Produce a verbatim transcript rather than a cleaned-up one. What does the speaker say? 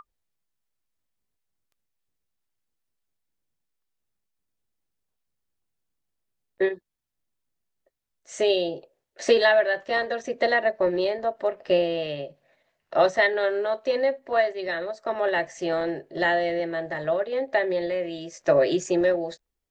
Mm, sí, sí, la verdad que Andor sí te la recomiendo porque, o sea, no, no tiene pues, digamos, como la acción, la de The Mandalorian también la he visto y sí me gusta.